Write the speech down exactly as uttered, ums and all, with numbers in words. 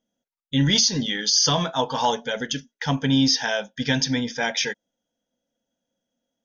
In recent years, some alcoholic beverage companies have begun to manufacture